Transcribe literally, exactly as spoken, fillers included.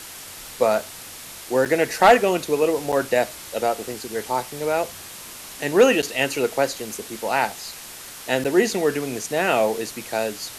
but we're going to try to go into a little bit more depth about the things that we're talking about, and really just answer the questions that people ask. And the reason we're doing this now is because